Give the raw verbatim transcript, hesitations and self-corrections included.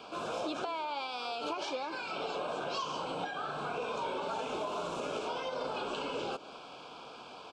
预备，开始。